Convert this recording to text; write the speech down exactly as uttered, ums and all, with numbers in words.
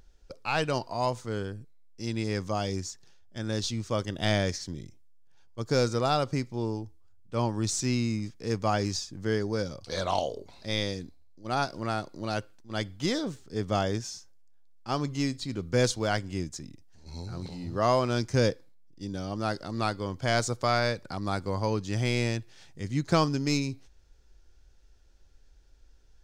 I don't offer any advice unless you fucking ask me, because a lot of people don't receive advice very well at all. And when I when I when I when I give advice, I'm gonna give it to you the best way I can give it to you. Mm-hmm. I'm gonna give you raw and uncut. You know, I'm not I'm not gonna pacify it. I'm not gonna hold your hand. If you come to me